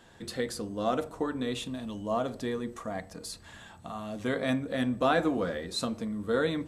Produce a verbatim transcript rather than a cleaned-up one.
It takes a lot of coordination and a lot of daily practice. Uh, there, and, and by the way, something very important